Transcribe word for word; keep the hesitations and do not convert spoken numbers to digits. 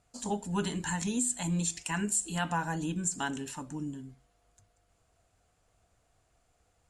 Ausdruck wurde in Paris ein nicht ganz ehrbarer Lebenswandel verbunden.